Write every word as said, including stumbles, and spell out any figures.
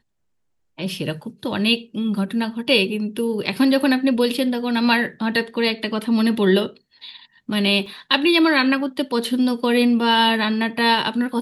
এই সেরকম তো অনেক উম, ঘটনা ঘটে, কিন্তু এখন যখন আপনি বলছেন তখন আমার হঠাৎ করে একটা কথা মনে পড়লো। মানে আপনি যেমন রান্না করতে পছন্দ করেন বা রান্নাটা আপনার